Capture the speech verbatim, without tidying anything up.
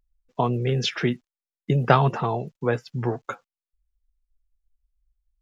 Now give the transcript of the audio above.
on Main Street in downtown Westbrook.